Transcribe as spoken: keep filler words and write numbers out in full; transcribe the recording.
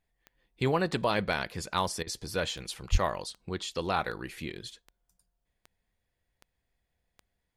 He wanted to buy back his Alsace possessions from Charles, which the latter refused.